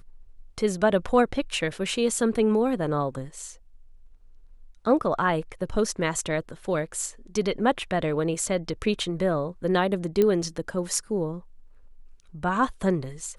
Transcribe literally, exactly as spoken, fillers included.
'Tis but a poor picture, for she is something more than all this. Uncle Ike, the postmaster at the Forks, did it much better when he said to Preachin' Bill, the night of the doin's at the Cove School, "Bah thunders,